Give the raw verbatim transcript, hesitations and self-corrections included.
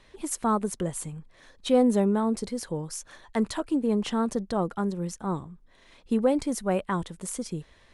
his father's blessing, Jianzhou mounted his horse, and tucking the enchanted dog under his arm, he went his way out of the city.